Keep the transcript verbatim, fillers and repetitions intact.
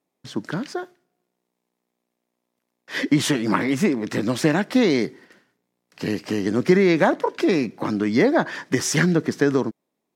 a su casa. Y se imagínese, ¿no será que, que, que no quiere llegar? Porque cuando llega, deseando que esté dormido,